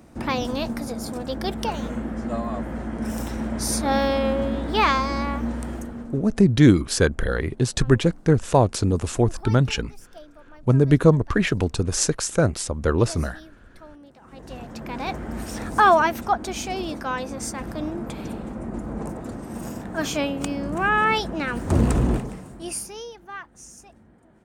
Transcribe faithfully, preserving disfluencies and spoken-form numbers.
playing it because it's a really good game. So, yeah. What they do, said Perry, is to project their thoughts into the fourth dimension, when they become appreciable to the sixth sense of their listener. Told me the idea to get it. Oh, I've got to show you guys a second. I'll show you right now. You see that